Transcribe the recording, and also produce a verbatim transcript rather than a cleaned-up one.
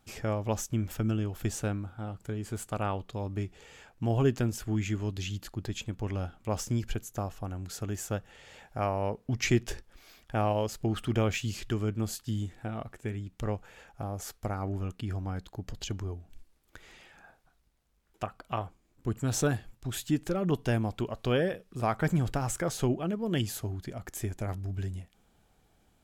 vlastním family officem, který se stará o to, aby mohli ten svůj život žít skutečně podle vlastních představ a nemuseli se uh, učit uh, spoustu dalších dovedností, uh, které pro uh, správu velkého majetku potřebujou. Tak a pojďme se pustit teda do tématu a to je základní otázka, jsou anebo nejsou ty akcie teda v bublině.